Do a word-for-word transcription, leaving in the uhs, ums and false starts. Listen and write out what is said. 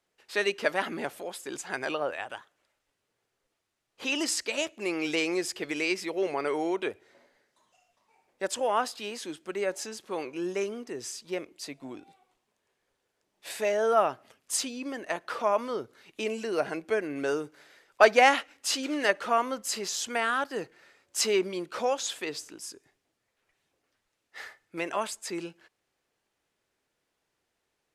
slet ikke kan være med at forestille sig, at han allerede er der. Hele skabningen længes, kan vi læse i Romerne otte. Jeg tror også, at Jesus på det her tidspunkt længtes hjem til Gud. Fader, timen er kommet, indleder han bønnen med. Og ja, timen er kommet til smerte, til min korsfæstelse, men også til